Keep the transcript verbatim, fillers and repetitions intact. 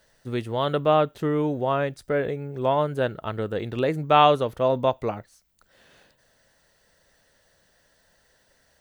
which wound about through wide-spreading lawns and under the interlacing boughs of tall poplars.